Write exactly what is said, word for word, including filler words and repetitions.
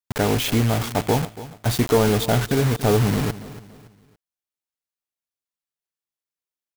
Kagoshima, Japón, así como en Los Ángeles, Estados Unidos.